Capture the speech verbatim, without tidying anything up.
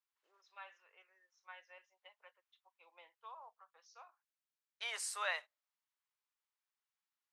os mais, eles mais velhos interpretam tipo o quê? O mentor, o professor? Isso, é.